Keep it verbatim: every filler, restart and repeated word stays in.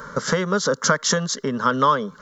famous attractions in Hanoi.